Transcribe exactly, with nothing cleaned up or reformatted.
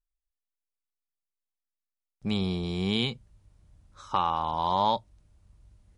你好